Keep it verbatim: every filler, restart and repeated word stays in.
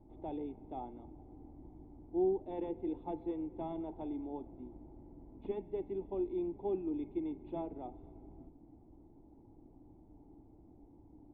f'talejt tagħna. U eret il-ħażen tagħna tal-imoddi, ġeddet il-ħolqien kollu li kien iġġarraf